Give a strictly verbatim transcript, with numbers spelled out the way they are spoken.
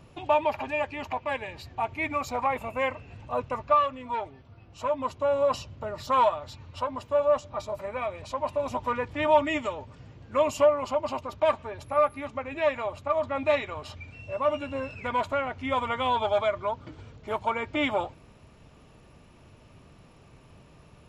Vamos coller aquí os papeles. Aquí non se vai facer altercado ningún. Somos todos persoas, somos todos a sociedade, somos todos o colectivo unido. Non só somos os transportes, están aquí os mariñeiros, están os gandeiros. E vamos de demostrar aquí ao delegado do goberno que o colectivo